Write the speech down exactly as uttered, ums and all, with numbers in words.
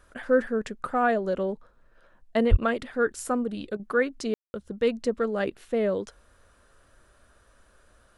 hurt her to cry a little, and it might hurt somebody a great deal if the Big Dipper light failed.